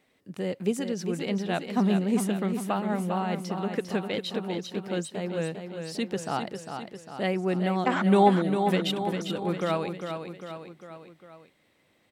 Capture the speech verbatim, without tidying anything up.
The visitors, the visitors would ended up ended coming, up Lisa, from far, far and wide to look at the vegetables because they were supersized. supersized. They were not normal, normal vegetables, vegetables that were growing. growing.